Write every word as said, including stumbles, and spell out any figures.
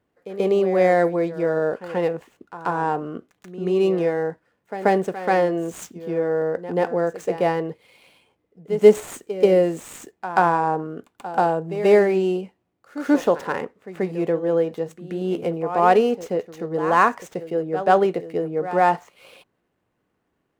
anywhere where you're kind of um, meeting your friends of friends, your networks again. This is um, a very crucial time for you to really just be in your body, to, to relax, to feel your belly, to feel your breath.